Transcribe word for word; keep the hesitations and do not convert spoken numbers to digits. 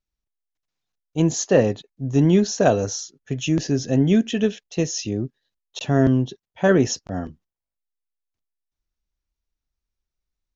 Instead, the nucellus produces a nutritive tissue termed perisperm.